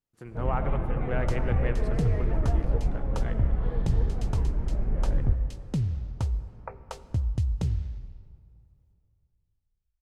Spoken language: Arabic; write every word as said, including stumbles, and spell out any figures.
ان هو عجبك في وجايب لك باقي المسلسل كله في الريلز وبتاع. عادي.